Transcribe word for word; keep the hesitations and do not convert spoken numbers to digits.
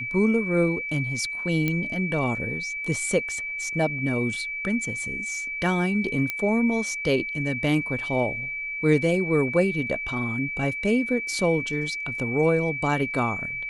Boolaroo and his queen and daughters, the six snub-nosed princesses, dined in formal state in the banquet hall, where they were waited upon by favorite soldiers of the royal bodyguard,